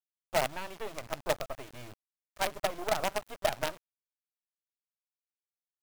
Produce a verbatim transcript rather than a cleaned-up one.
ก่อนหน้านี้ก็ยังเห็นทำตัวปกติดีใครจะไปรู้ว่าว่าเขาคิดแบบนั้น